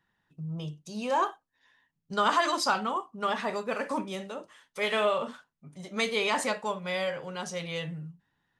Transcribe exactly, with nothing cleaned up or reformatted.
Metida. No es algo sano, no es algo que recomiendo, pero me llegué así a comer una serie en-